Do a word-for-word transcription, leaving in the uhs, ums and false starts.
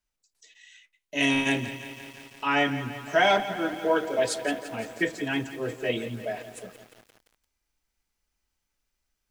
And I'm proud to report that I spent my fifty-ninth birthday in Bradford.